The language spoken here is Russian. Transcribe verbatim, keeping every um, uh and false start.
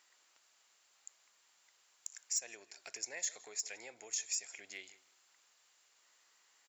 салют а ты знаешь в какой стране больше всех людей